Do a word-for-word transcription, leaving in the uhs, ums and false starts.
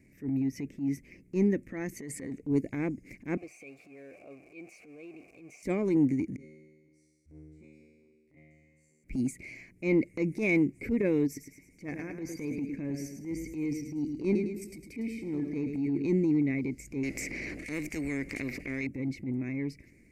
for music. He's in the process of, with Ab, Abase here of installing installing the, the piece. And again, kudos to Abase because this is the institutional debut in the United States of the work of Ari Benjamin Myers.